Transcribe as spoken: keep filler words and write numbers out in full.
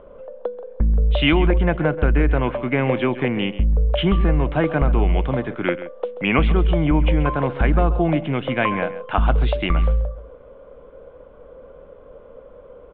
使用できなくなったデータの復元を条件に金銭の対価などを求めてくる身代金要求型のサイバー攻撃の被害が多発しています。